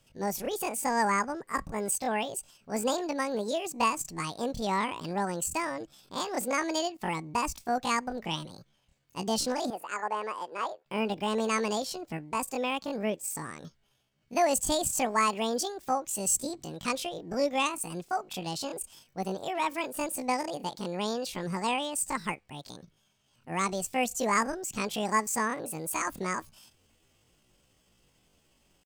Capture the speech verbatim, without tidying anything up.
most recent solo album, Upland Stories, was named among the year's best by N P R and Rolling Stone and was nominated for a Best Folk Album Grammy. Additionally, his Alabama at Night earned a Grammy nomination for Best American Roots Song. Though his tastes are wide-ranging, Folks is steeped in country, bluegrass, and folk traditions with an irreverent sensibility that can range from hilarious to heartbreaking. Robbie's first two albums, Country Love Songs and Southmouth,